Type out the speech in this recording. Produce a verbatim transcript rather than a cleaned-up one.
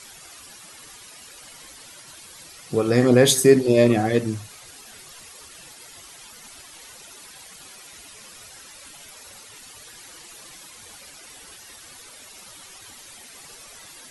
ولا هي ملهاش سن يعني عادي؟